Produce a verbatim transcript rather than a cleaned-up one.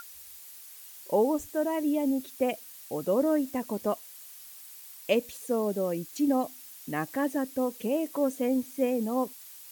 オーストラリアに来て驚いたこと。エピソードいちの中里恵子先生の